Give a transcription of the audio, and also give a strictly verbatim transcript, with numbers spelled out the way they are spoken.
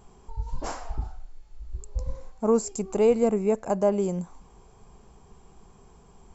русский трейлер век адалин